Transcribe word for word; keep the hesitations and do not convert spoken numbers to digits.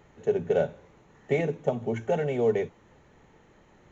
வச்சிருக்கிற தீர்த்தம் புஷ்கரணியோட